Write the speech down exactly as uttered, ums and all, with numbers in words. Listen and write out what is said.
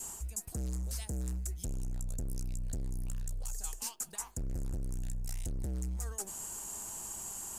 fucking play with that. You know what fucking watch her up that. Murder.